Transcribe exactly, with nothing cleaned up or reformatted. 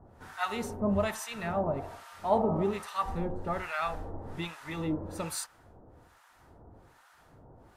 At least from what I've seen now, like, all the really top players started out being really some